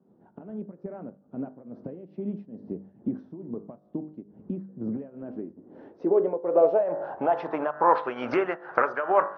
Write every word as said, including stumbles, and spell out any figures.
Она не про тиранов, она про настоящие личности, их судьбы, поступки, их взгляды на жизнь. Сегодня мы продолжаем начатый на прошлой неделе разговор